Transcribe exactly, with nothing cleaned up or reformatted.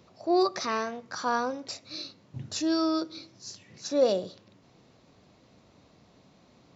Who can count to three?